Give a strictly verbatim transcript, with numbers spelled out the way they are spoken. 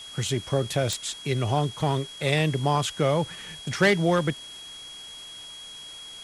We see protests in Hong Kong and Moscow. The trade war between